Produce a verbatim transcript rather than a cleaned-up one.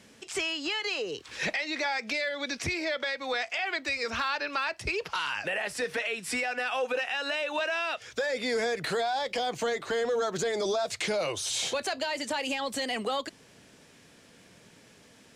T U D. And you got Gary with the T here, baby, where everything is hot in my teapot. Now that's it for A T L. Now over to L A. What up? Thank you, Head Crack. I'm Frank Kramer representing the left coast. What's up, guys? It's Heidi Hamilton, and welcome.